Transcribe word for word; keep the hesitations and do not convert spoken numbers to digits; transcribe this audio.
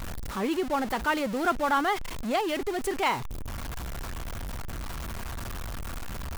அழுகி போன தக்காளிய தூர போடாம ஏன் எடுத்து வச்சிருக்க?